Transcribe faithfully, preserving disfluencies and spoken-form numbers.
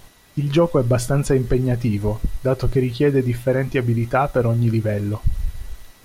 Il gioco è abbastanza impegnativo, dato che richiede differenti abilità per ogni livello.